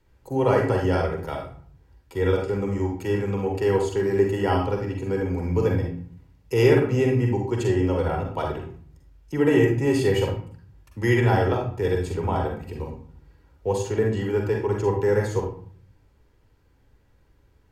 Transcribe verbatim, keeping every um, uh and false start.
കൂറായി തയ്യാറെടുക്കാൻ. കേരളത്തിൽ നിന്നും യു കെയിൽ നിന്നും ഒക്കെ ഓസ്ട്രേലിയയിലേക്ക് യാത്ര തിരിക്കുന്നതിന് മുൻപ് തന്നെ air B N B book ചെയ്യുന്നവരാണ് പലരും. ഇവിടെ എത്തിയ ശേഷം വീടിനായുള്ള തെരച്ചിലും ആരംഭിക്കുന്നു. ഓസ്ട്രേലിയൻ ജീവിതത്തെക്കുറിച്ച് ഒട്ടേറെ സ്വ